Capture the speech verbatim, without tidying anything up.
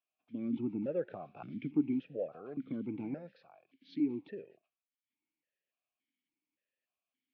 reactions with another compound to produce water and carbon dioxide, C O two.